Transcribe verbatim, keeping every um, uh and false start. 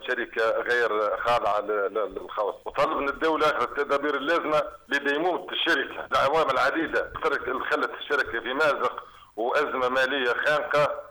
شركه غير خاضعه للخوص، وطلب من الدوله اخذ التدابير اللازمه لديمومه الشركه لعوامل عديده اللي خلت الشركه في مازق وازمه ماليه خانقه